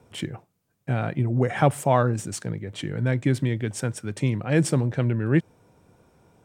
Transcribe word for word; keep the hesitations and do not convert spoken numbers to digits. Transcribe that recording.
you? Uh, you know, wh- how far is this going to get you? And that gives me a good sense of the team. I had someone come to me recently